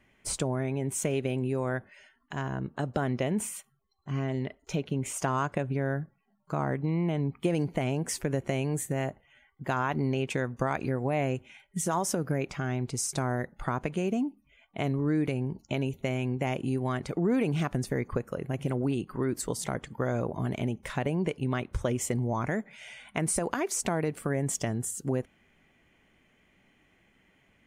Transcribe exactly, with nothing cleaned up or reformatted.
storing and saving your um, abundance and taking stock of your garden and giving thanks for the things that God and nature have brought your way, this is also a great time to start propagating and rooting anything that you want to. Rooting happens very quickly. Like in a week, roots will start to grow on any cutting that you might place in water. And so I've started, for instance, with